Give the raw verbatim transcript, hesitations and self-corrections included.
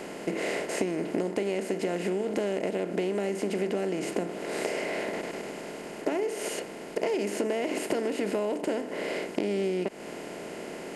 Sim, não tem essa de ajuda, era bem mais individualista. Mas é isso, né? Estamos de volta e